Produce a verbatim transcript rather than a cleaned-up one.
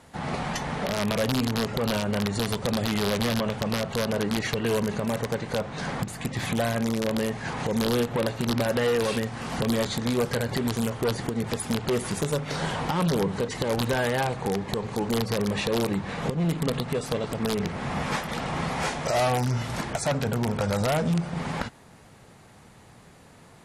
Uh, mara nyingi kumekuwa na, na mizozo kama hiyo. Wanyama wanakamatwa, wanarejeshwa, leo wamekamatwa katika msikiti fulani, wame wamewekwa lakini baadaye wame wameachiliwa, taratibu zinakuwa ziko nyepesi nyepesi. Sasa Amor, katika wilaya yako ukiwa mkurugenzi wa halmashauri, kwa nini kunatokea swala kama hili? Um, asante ndugu mtangazaji.